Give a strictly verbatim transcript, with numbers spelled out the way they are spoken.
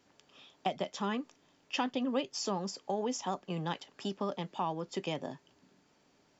At that time, chanting red songs always helped unite people and power together.